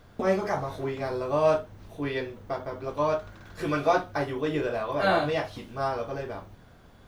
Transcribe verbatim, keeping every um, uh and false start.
ไม่ก็กลับมาคุยกันแล้วก็คุยกันแบบแบบแล้วก็คือมันก็อายุก็เยอะแล้วก็แบบไม่อยากคิดมากแล้วก็เลยแบบ